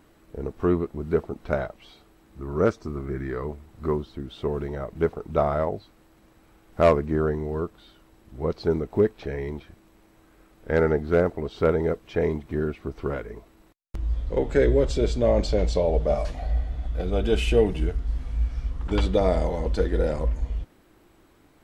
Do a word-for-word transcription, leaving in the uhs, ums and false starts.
and approve it with different taps. The rest of the video goes through sorting out different dials, how the gearing works, what's in the quick change, and an example of setting up change gears for threading. Okay, what's this nonsense all about? As I just showed you, this dial, I'll take it out.